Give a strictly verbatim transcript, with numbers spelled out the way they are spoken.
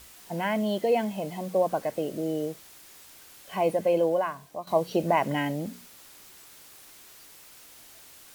แต่หน้านี้ก็ยังเห็นทำตัวปกติดีใครจะไปรู้ล่ะว่าเขาคิดแบบนั้น